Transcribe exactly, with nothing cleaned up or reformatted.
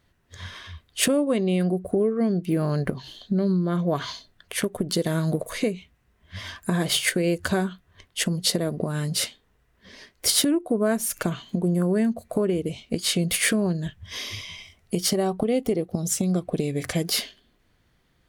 Choowe ningukura omu byondo n'omu mahwa ky'okugira nguhwe aha kicweka ky'omukira gwangye. Tikirikubaasika ngu nyowe nkukorere ekintu kyona ekirakureetere kunsinga kureebeka gye.